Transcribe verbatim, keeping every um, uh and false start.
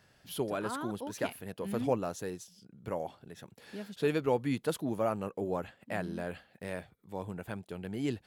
Så, eller skons ah, beskaffenhet då, okay. för att mm. hålla sig bra. Liksom. Så det är väl bra att byta skor varannan år mm. eller eh, var hundrafemtionde mil.